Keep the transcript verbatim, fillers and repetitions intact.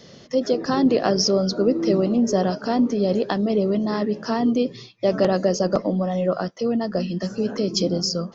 gatege kandi azonzwe bitewe n'inzara kandi yari amerewe nabi kandi yagaragazaga umunaniro atewe n'agahinda k'ibitekerezo